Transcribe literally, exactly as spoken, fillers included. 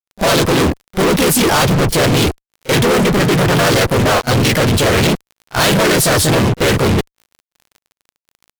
పాలకులు పులకేశి ఆధిపత్యాన్ని ఎటువంటి ప్రతిఘటన లేకుండా అంగీకరించారని ఐహోళ శాసనం పేర్కొంది.